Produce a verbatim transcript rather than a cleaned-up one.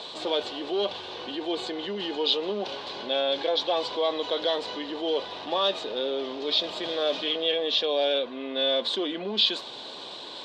Его, его семью, его жену, э, гражданскую Анну Каганскую, его мать, э, очень сильно перенервничала, э, все имущество.